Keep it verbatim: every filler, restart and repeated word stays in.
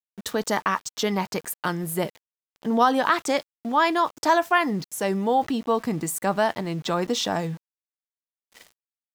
Twitter at GeneticsUnzip. And while you're at it, why not tell a friend so more people can discover and enjoy the show?